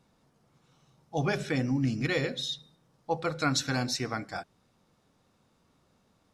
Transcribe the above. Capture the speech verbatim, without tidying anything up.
O bé fent un ingrés o per transferència bancària.